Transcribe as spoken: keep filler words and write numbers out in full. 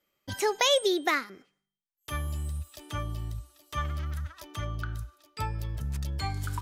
Little baby bum.